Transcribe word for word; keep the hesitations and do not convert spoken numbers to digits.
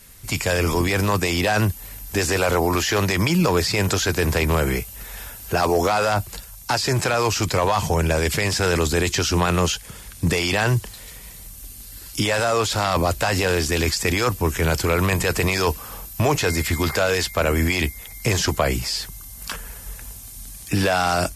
del gobierno de Irán desde la revolución de mil novecientos setenta y nueve. La abogada ha centrado su trabajo en la defensa de los derechos humanos de Irán y ha dado esa batalla desde el exterior porque naturalmente ha tenido muchas dificultades para vivir en su país. La